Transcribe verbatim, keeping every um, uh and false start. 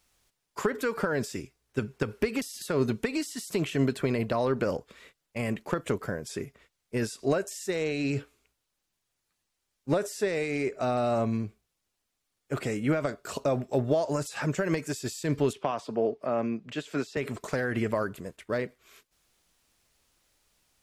cryptocurrency, the, the biggest, so the biggest distinction between a dollar bill and cryptocurrency is, let's say, let's say, um, okay, you have a, a, a wall. Let's, I'm trying to make this as simple as possible, um, just for the sake of clarity of argument, right?